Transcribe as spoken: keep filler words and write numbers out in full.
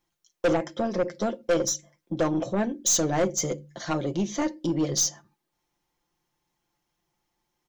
El actual rector es don Juan Solaeche Jaureguizar y Bielsa.